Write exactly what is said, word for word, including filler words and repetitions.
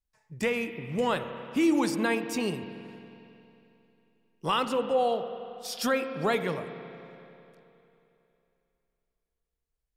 Day one, he was nineteen. Lonzo Ball, straight regular.